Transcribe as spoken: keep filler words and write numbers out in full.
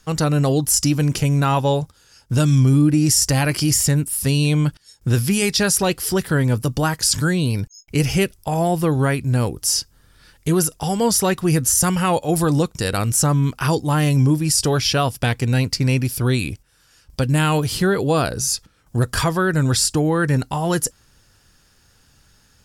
on an old Stephen King novel, the moody, staticky synth theme, the V H S-like flickering of the black screen. It hit all the right notes. It was almost like we had somehow overlooked it on some outlying movie store shelf back in nineteen eighty-three. But now here it was, recovered and restored in all its